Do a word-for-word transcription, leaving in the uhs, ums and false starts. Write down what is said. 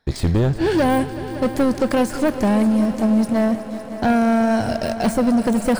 И тебе? Ну да, это вот как раз хватание, там, не знаю, а, особенно когда тебя